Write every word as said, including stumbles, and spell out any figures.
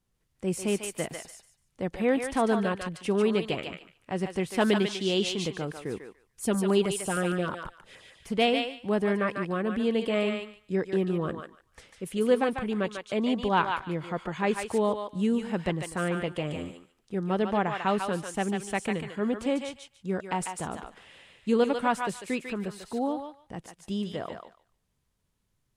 They say it's this. Their parents tell them not to join a gang, as if there's some initiation to go through, some way to sign up. Today, whether or not you want to be in a gang, you're in one. If you live on pretty much any block near Harper High School, you have been assigned a gang. Your mother bought a house on seventy-second and Hermitage, you're S-Dub. You live across the street from the school, that's D-Ville.